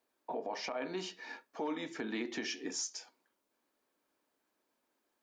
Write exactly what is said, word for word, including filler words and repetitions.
auch wahrscheinlich polyphyletisch ist.